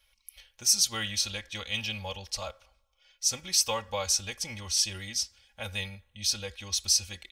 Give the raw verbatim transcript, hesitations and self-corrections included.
This is where you select your engine model type. Simply start by selecting your series and then you select your specific